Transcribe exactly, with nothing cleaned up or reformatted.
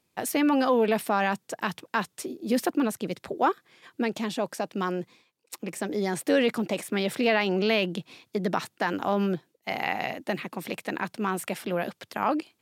så är många oroliga för att, att, att just att man har skrivit på, men kanske också att man liksom i en större kontext, man gör flera inlägg i debatten om eh, den här konflikten, att man ska förlora uppdrag.